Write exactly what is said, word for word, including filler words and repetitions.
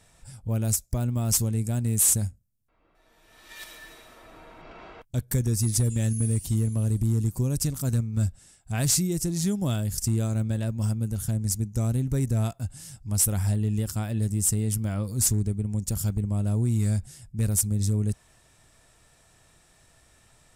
o a Las Palmas وليغانيس. أكدت الجامعة الملكية المغربية لكرة القدم عشية الجمعة اختيار ملعب محمد الخامس بالدار البيضاء مسرحا للقاء الذي سيجمع أسود بالمنتخب المالاوي برسم الجولة